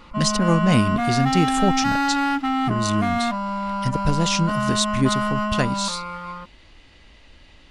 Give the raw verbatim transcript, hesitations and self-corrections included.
Mister Romaine is indeed fortunate, he resumed, in the possession of this beautiful place.